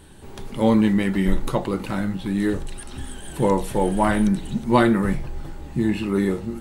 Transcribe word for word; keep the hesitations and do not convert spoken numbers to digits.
Only maybe a couple of times a year for, for wine winery. Usually